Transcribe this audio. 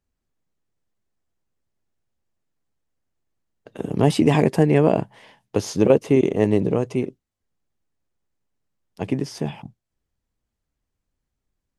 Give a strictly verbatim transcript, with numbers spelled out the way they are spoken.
ماشي، دي حاجة تانية بقى. بس دلوقتي يعني دلوقتي اكيد الصحة.